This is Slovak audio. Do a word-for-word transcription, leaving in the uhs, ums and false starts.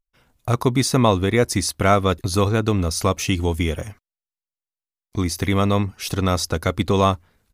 Ako by sa mal veriaci správať s ohľadom na slabších vo viere? List Rimanom, štrnásta kapitola,